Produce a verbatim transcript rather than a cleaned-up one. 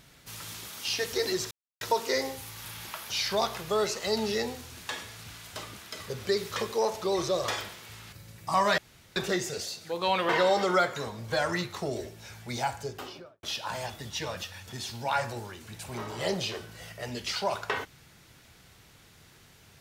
Chicken is cooking. Truck versus engine. The big cook-off goes on. All right, taste this. We'll go in the rec room. We'll go in the rec room. Very cool. We have to judge. I have to judge this rivalry between the engine and the truck.